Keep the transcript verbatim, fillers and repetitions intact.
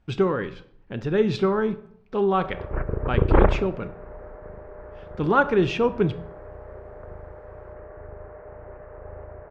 stories. And today's story, The Locket by Kate Chopin. The Locket is Chopin's